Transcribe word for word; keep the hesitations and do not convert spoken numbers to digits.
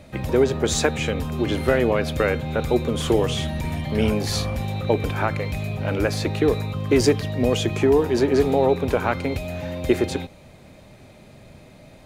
There is a perception, which is very widespread, that open source means open to hacking and less secure. Is it more secure? Is it, is it more open to hacking if it's a